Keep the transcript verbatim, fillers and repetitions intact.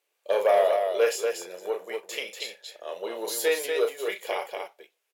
of our lessons and what we teach, um, we will send you a free copy